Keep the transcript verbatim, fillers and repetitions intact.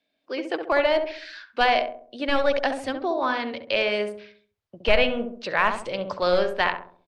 supported. But, you know, like a simple one is getting dressed in clothes that